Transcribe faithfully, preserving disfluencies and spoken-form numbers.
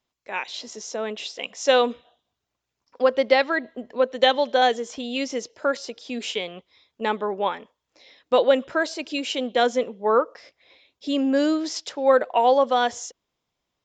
Gosh, this is so interesting. So what the devil what the devil does is he uses persecution, number one. But when persecution doesn't work, he moves toward all of us